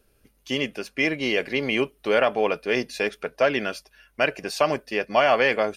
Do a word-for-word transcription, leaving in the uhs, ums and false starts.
Kinnitas Birgi ja Krimmi juttu erapooletu ehitusekspert Tallinnast, märkides samuti, et maja veekahjustuste